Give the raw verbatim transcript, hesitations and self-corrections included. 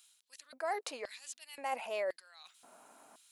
With regard to your husband and that hair girl.